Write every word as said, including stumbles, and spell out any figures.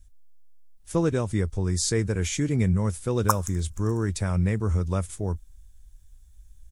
Philadelphia police say that a shooting in North Philadelphia's Brewerytown neighborhood left four